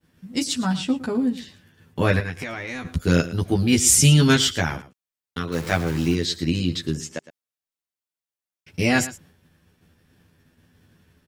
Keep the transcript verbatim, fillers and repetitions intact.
Isso te machuca hoje? Olha, naquela época, no comecinho machucava. Não aguentava ler as críticas e tal. Essa